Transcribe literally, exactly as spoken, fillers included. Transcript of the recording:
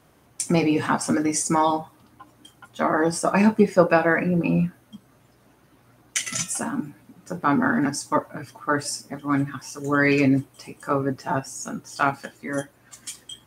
maybe you have some of these small jars. So I hope you feel better, Amy. It's, um, it's a bummer. And of course, everyone has to worry and take COVID tests and stuff if you're